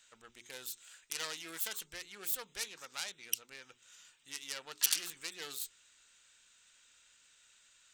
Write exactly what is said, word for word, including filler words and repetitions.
Because you know you were such a bit, you were so big in the nineties. I mean, yeah, with the music videos.